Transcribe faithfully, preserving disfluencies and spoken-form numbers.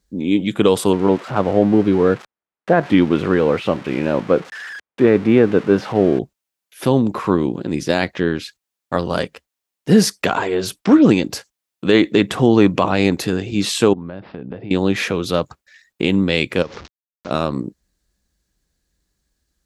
You, you could also have a whole movie where that dude was real or something, you know. But the idea that this whole film crew and these actors are like, this guy is brilliant. They they totally buy into that he's so method that he only shows up in makeup. Um,